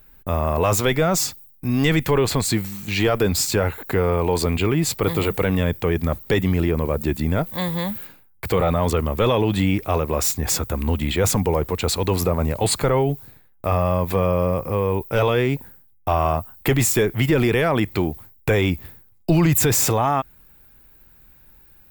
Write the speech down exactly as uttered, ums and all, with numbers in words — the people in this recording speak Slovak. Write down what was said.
Las Vegas. Nevytvoril som si žiaden vzťah k Los Angeles, pretože uh-huh. pre mňa je to jedna päť miliónová dedina, uh-huh. ktorá naozaj má veľa ľudí, ale vlastne sa tam nudíš. Ja som bol aj počas odovzdávania Oscarov uh, v uh, el ej a keby ste videli realitu tej ulice slá